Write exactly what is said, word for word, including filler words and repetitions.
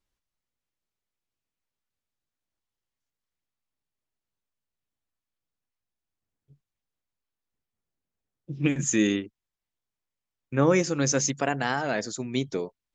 Sí. No, y eso no es así para nada, eso es un mito.